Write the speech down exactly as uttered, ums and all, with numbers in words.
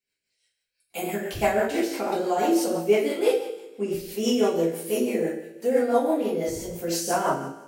And her characters come to life so vividly, we feel their fear, their loneliness, and for some,